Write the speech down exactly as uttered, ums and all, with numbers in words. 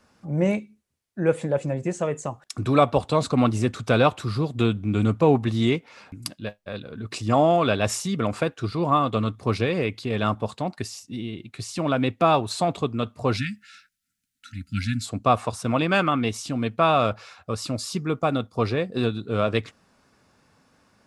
mais le, la finalité, ça va être ça. D'où l'importance, comme on disait tout à l'heure, toujours de, de ne pas oublier la, la, le client, la, la cible, en fait, toujours hein, dans notre projet, et qu'elle est importante, que si, que si on ne la met pas au centre de notre projet, tous les projets ne sont pas forcément les mêmes, hein, mais si on met pas, euh, si on cible pas notre projet euh, euh, avec